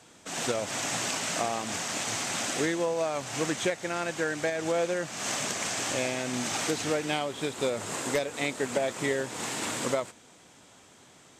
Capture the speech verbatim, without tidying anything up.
So um, we will uh, we'll be checking on it during bad weather. And this right now is just a we got it anchored back here. We're about